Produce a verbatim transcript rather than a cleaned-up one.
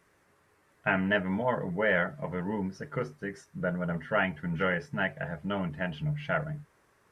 I am never more aware of a room's acoustics than when I'm trying to enjoy a snack I have no intention of sharing.